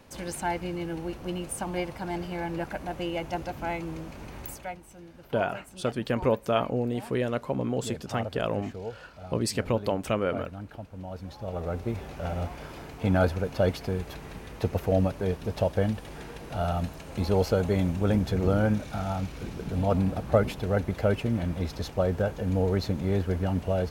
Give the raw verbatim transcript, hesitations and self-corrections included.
We're deciding, you know, we, we need somebody to come in here and look at maybe identifying strengths and the där, så att vi kan prata, och ni får gärna komma med åsikter och tankar om vad vi ska prata om framöver. He knows what it takes to to perform at the, the top end. Um, he's also been willing to learn um, the modern approach to rugby coaching, and he's displayed that in more recent years with young players.